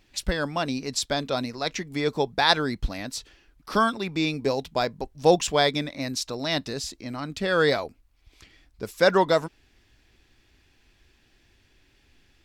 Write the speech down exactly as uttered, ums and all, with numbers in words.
taxpayer money it's spent on electric vehicle battery plants currently being built by Volkswagen and Stellantis in Ontario. The federal government